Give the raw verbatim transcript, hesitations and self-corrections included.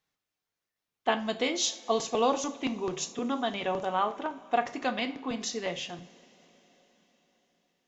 Tanmateix, els valors obtinguts d'una manera o de l'altra pràcticament coincideixen.